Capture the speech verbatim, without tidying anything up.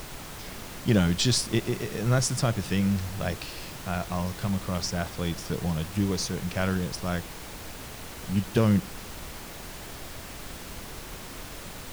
you know, just it, it, and that's the type of thing. Like uh, I'll come across athletes that want to do a certain category. It's like you don't